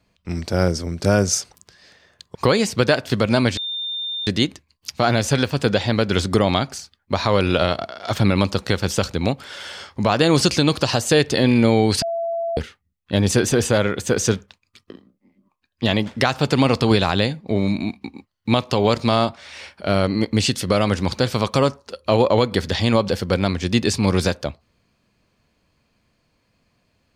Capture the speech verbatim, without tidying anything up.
ممتاز ممتاز كويس. بدأت في برنامج جديد، فأنا صار لي فترة دحين بدرس جروماكس، بحاول أفهم المنطق كيف أستخدمه، وبعدين وصلت لنقطة حسيت إنه يعني صار صرت يعني قاعد فترة مرة طويلة عليه وما تطورت، ما مشيت في برامج مختلفة، فقررت أوقف دحين وأبدأ في برنامج جديد اسمه روزيتا.